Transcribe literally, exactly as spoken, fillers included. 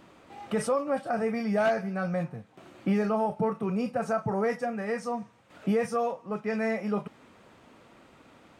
que son nuestras debilidades finalmente. Y de los oportunistas se aprovechan de eso, y eso lo tiene y lo